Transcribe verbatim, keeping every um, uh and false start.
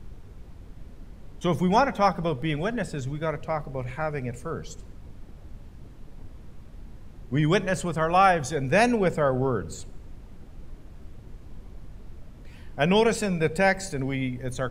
So if we want to talk about being witnesses, we got to talk about having it first. We witness with our lives and then with our words. And notice in the text, and we it's our